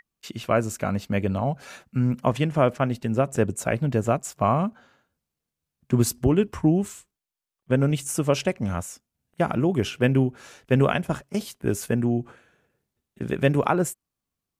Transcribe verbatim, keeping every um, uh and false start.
Ich, ich weiß es gar nicht mehr genau. Auf jeden Fall fand ich den Satz sehr bezeichnend. Der Satz war, du bist bulletproof, wenn du nichts zu verstecken hast. Ja, logisch. Wenn du, wenn du einfach echt bist, wenn du, wenn du alles